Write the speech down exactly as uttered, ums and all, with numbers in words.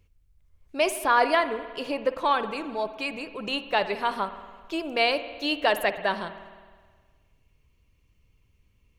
ਮੈਂ ਸਾਰਿਆਂ ਨੂੰ ਇਹ ਦਿਖਾਉਣ ਦੇ ਮੌਕੇ ਦੀ ਉਡੀਕ ਕਰ ਰਿਹਾ ਹਾਂ ਕੀ ਮੈਂ ਕੀ ਕਰ ਸਕਦਾ ਹਾਂ।